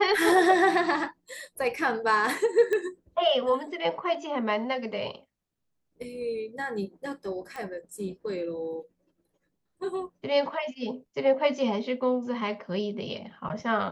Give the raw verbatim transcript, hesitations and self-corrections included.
再看吧。哎，我们这边会计还蛮那个的诶，诶，那你要等我看有没有机会喽。这边会计这边会计还是工资还可以的耶，好像